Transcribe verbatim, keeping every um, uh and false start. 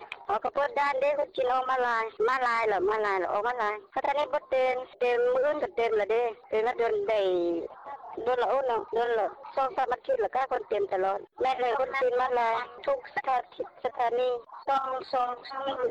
เขาก็เปิดด้านเด้ก็กินออกมาลายมาลายเหรอมาลายเหรอออกมาลายถ้าท่านนี้บ่เต็มเต็มมื้ออื่นก็เต็มละเด้เต็มละเดือนได้เดือนละโอ้เนาะเดือนละสองสามอาทิตย์ละก็คนเต็มตลอดแม่เลยคนกินมาลายทุกสถานที่สถานีต้องสอง